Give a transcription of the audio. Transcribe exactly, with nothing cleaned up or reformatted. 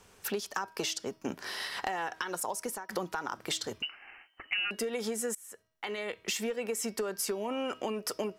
Pflicht abgestritten, äh, anders ausgesagt und dann abgestritten. Natürlich ist es eine schwierige Situation und, und